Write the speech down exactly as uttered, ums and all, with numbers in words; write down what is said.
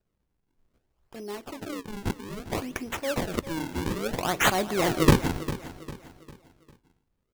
The nitrogen from control system is outside the oven.